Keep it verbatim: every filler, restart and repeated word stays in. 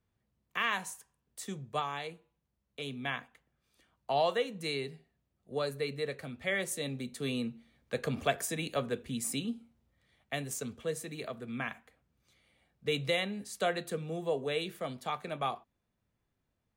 asked to buy a Mac. All they did was they did a comparison between the complexity of the P C and the simplicity of the Mac. They then started to move away from talking about